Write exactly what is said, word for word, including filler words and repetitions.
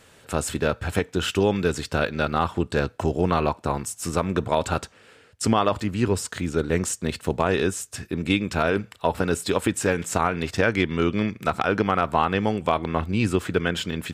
Fast wie der perfekte Sturm, der sich da in der Nachhut der Corona-Lockdowns zusammengebraut hat. Zumal auch die Viruskrise längst nicht vorbei ist. Im Gegenteil, auch wenn es die offiziellen Zahlen nicht hergeben mögen, nach allgemeiner Wahrnehmung waren noch nie so viele Menschen infiziert